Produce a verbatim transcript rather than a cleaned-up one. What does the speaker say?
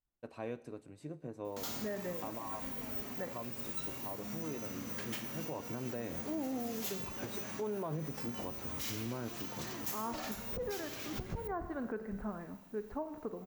다이어트가 좀 시급해서 네네. 아마 네. 다음 주부터 바로 한국이랑 연습할 것 같긴 한데 오오, 네. 십 분만 해도 좋을 것 같아요. 정말 좋을 것 같아요. 아, 스피드를 좀 천천히 하시면 그래도 괜찮아요. 그 처음부터 너무